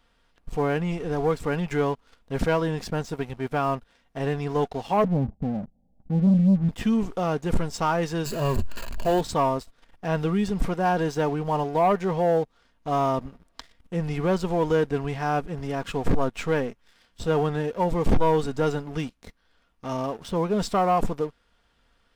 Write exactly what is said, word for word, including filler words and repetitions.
for any that works for any drill. They're fairly inexpensive and can be found at any local hardware store. We're going to be using two uh, different sizes of hole saws, and the reason for that is that we want a larger hole um, in the reservoir lid than we have in the actual flood tray, so that when it overflows it doesn't leak. Uh, so we're going to start off with the